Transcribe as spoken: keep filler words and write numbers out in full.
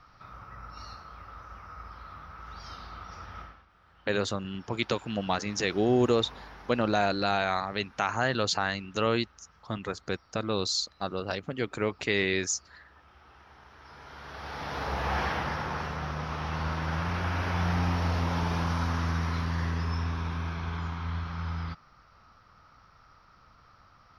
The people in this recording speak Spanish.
pero son un poquito como más inseguros. Bueno, la, la ventaja de los Android con respecto a los, a los iPhone, yo creo que es,